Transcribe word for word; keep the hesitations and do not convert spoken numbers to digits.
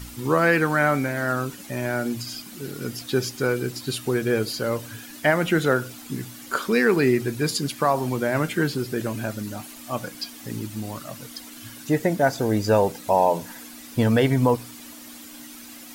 right around there, and it's just uh, it's just what it is. So amateurs are clearly the distance problem with amateurs is they don't have enough of it. They need more of it. Do you think that's a result of, you know, maybe most